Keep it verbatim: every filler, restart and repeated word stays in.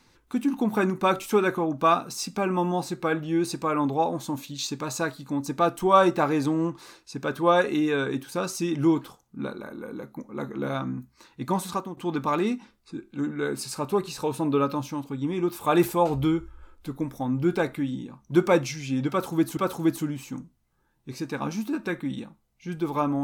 Que tu le comprennes ou pas, que tu sois d'accord ou pas, c'est pas le moment, c'est pas le lieu, c'est pas l'endroit, on s'en fiche, c'est pas ça qui compte, c'est pas toi et ta raison, c'est pas toi et, euh, et tout ça, c'est l'autre. La, la, la, la, la, la... Et quand ce sera ton tour de parler, le, le, ce sera toi qui sera au centre de l'attention, entre guillemets, et l'autre fera l'effort de te comprendre, de t'accueillir, de pas te juger, de pas trouver de, pas trouver de solution, et cetera. Juste de t'accueillir, juste de vraiment